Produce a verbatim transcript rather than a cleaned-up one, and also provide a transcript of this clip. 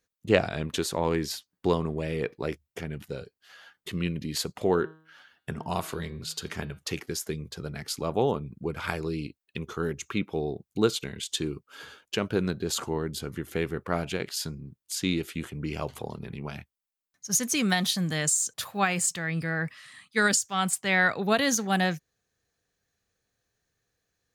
yeah, I'm just always blown away at like kind of the community support and offerings to kind of take this thing to the next level, and would highly encourage people, listeners, to jump in the Discords of your favorite projects and see if you can be helpful in any way. So since you mentioned this twice during your your response there, what is one of